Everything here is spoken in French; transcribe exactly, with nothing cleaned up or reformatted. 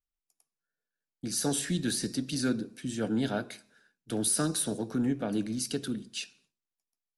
Il s'ensuit de cet épisode plusieurs miracles, dont cinq sont reconnus par l'Église catholique.